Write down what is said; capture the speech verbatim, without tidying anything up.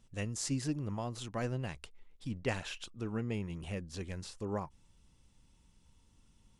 Then, seizing the monster by the neck, he dashed the remaining heads against the rock.